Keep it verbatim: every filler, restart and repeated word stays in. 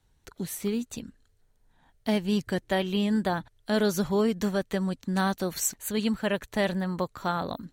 у світі. Віка та Лінда розгойдуватимуть натовп своїм характерним вокалом.